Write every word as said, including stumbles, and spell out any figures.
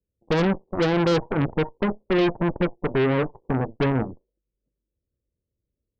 Then Randolph unsuccessfully contested the election again.